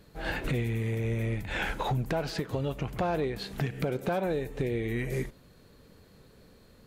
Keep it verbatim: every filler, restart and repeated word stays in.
eh, juntarse con otros pares, despertar este,